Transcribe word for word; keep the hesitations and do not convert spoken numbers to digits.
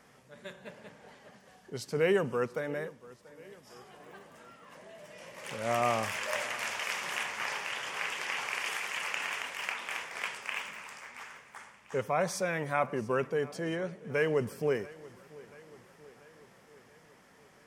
Is today your birthday, Nate? Yeah. If I sang happy birthday to you, they would flee.